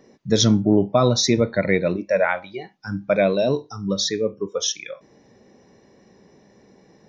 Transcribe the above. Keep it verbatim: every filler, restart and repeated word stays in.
Desenvolupà la seva carrera literària en paral·lel amb la seva professió.